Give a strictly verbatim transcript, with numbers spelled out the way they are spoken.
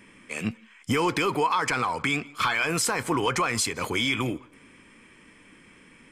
由德国二战老兵海恩·塞夫罗撰写的回忆录。